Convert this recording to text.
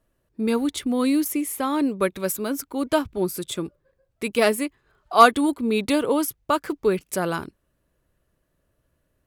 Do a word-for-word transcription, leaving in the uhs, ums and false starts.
مےٚ وچھ مویوٗسی سان بٹوس منٛز کوتاہ پونسہٕ چھُم تکیاز آٹوٗہُک میٹر اوس پکھٕ پٲٹھۍ ژلان۔